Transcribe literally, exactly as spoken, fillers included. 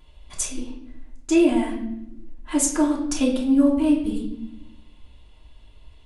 Betty, dear, has God taken your baby?